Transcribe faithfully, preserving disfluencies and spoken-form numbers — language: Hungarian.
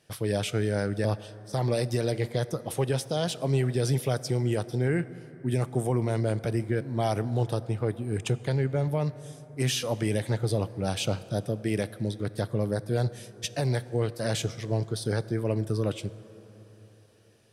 Befolyásolja ugye a számla egyenlegeket a fogyasztás, ami ugye az infláció miatt nő, ugyanakkor volumenben pedig már mondhatni, hogy csökkenőben van, és a béreknek az alakulása, tehát a bérek mozgatják alapvetően, és ennek volt elsősorban köszönhető, valamint az alacsony